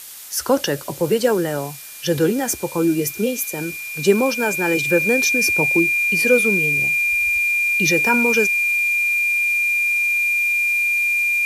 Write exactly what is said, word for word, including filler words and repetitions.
Skoczek opowiedział Leo, że Dolina Spokoju jest miejscem, gdzie można znaleźć wewnętrzny spokój i zrozumienie. I że tam może